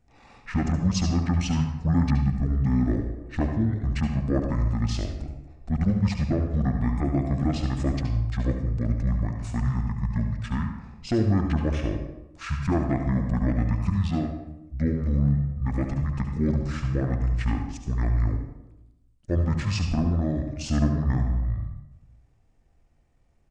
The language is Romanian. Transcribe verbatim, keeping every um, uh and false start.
Și a trebuit să mergem să-i culegem de pe unde era. Și acum începe partea interesantă. Pe drum discutam cu Rebecca dacă vrea să ne facem ceva cumpărături mai diferite decât de obicei, sau mergem așa. Și chiar dacă e o perioadă de criză, Domnul ne va trimite corp și mare din cer, spuneam eu. Am decis împreună să rămânem